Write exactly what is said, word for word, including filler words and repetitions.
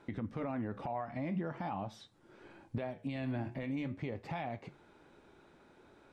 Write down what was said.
you can put on your car and your house that in an E M P attack,